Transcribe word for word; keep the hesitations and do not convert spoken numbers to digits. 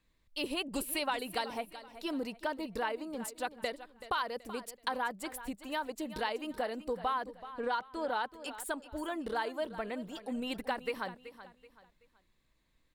ਇਹ ਗੁੱਸੇ ਵਾਲੀ ਗੱਲ ਹੈ ਕੀ ਅਮਰੀਕਾ ਦੇ ਡਰਾਈਵਿੰਗ ਇੰਸਟ੍ਰਕਟਰ ਭਾਰਤ ਵਿੱਚ ਅਰਾਜਕ ਸਥਿਤੀਆਂ ਵਿੱਚ ਡਰਾਈਵਿੰਗ ਕਰਨ ਤੋਂ ਬਾਅਦ ਰਾਤੋ ਰਾਤ ਇੱਕ ਸੰਪੂਰਨ ਡਰਾਈਵਰ ਬਣਨ ਦੀ ਉਮੀਦ ਕਰਦੇ ਹਨ।